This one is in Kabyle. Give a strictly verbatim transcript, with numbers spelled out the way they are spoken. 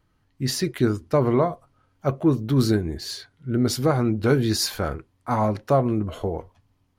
Yessiked ṭṭabla akked dduzan-is, lmesbeḥ n ddheb yeṣfan, aɛalṭar n lebḥur.